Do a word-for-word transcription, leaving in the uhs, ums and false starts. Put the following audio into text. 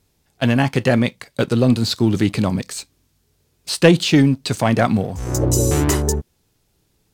and an academic at the London School of Economics. Stay tuned to find out more.